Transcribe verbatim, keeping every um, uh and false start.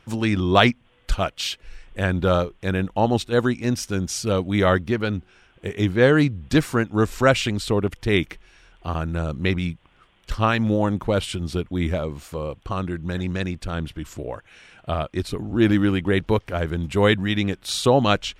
light touch. And uh, and in almost every instance, uh, we are given a, a very different, refreshing sort of take on uh, maybe time-worn questions that we have uh, pondered many, many times before. Uh, it's a really, really great book. I've enjoyed reading it so much.